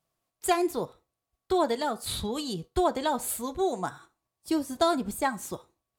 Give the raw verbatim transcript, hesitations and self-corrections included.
站住，多得了厨艺，多得了食物嘛，就是道你不想说。